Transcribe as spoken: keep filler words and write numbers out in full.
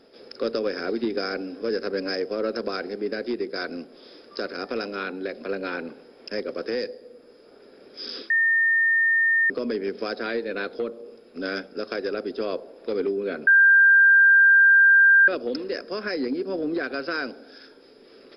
ก็ต้องไปหาวิธีการว่าจะทำยังไงเพราะรัฐบาลก็มีหน้าที่ในการจัดหาพลังงานแหล่งพลังงานให้กับประเทศก็ไม่มีไฟฟ้าใช้ในอนาคตนะแล้วใครจะรับผิดชอบก็ไม่รู้เหมือนกันก็ผมเนี่ยเพราะให้อย่างนี้เพราะผมอยากจะสร้าง